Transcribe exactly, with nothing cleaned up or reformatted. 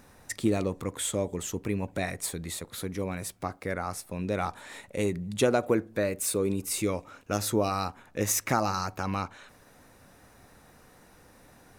Skilado Proxo col suo primo pezzo e disse: questo giovane spaccherà, sfonderà, e già da quel pezzo iniziò la sua eh, scalata, ma